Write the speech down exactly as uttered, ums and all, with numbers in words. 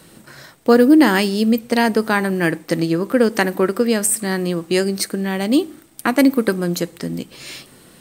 పొరుగున ఈ మిత్ర దుకాణం నడుపుతున్న యువకుడు తన కొడుకు వ్యవసాయాన్ని ఉపయోగించుకున్నాడని అతని కుటుంబం చెప్తుంది.